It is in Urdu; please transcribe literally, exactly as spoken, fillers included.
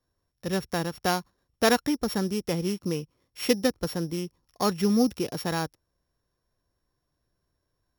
رفتہ رفتہ ترقی پسندی تحریک میں شدت پسندی اور جمود کے اثرات